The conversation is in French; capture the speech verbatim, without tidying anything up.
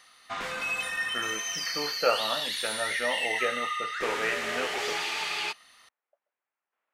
Le cyclosarin est un agent organophosphoré neurotoxique.